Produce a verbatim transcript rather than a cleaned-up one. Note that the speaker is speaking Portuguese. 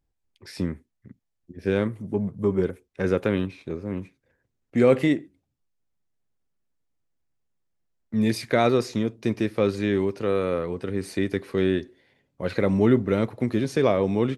Sim. Isso é bo- bobeira. Exatamente, exatamente. Pior que, nesse caso, assim, eu tentei fazer outra, outra receita que foi. Eu acho que era molho branco com queijo, sei lá. O molho